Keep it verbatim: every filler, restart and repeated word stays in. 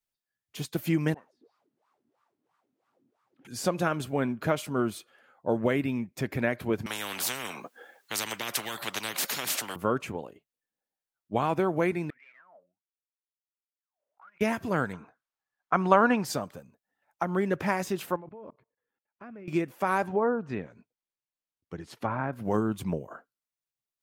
Just a few minutes. Sometimes when customers are waiting to connect with me on Zoom, because I'm about to work with the next customer virtually, while they're waiting to gap learning, I'm learning something. I'm reading a passage from a book. I may get five words in, but it's five words more.